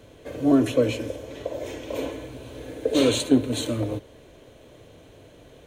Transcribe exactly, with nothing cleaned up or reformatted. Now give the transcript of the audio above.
More inflation. What a stupid son of a...